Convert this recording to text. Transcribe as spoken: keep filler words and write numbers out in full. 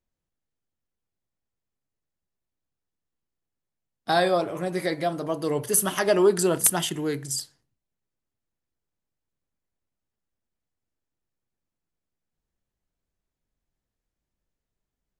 ايوه الاغنيه دي كانت جامده برضه. لو بتسمع حاجه لويجز ولا بتسمعش الويجز؟